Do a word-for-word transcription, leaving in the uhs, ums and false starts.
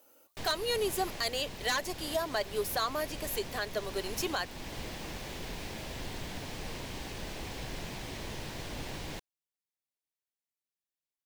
communism అనే రాజకీయ మరియు సామాజిక సిద్ధాంతము గురించి మా